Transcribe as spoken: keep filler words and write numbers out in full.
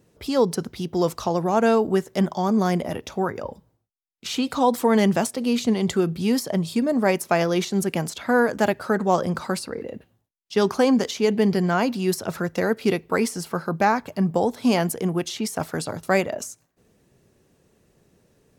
appealed to the people of Colorado with an online editorial. She called for an investigation into abuse and human rights violations against her that occurred while incarcerated. Jill claimed that she had been denied use of her therapeutic braces for her back and both hands in which she suffers arthritis.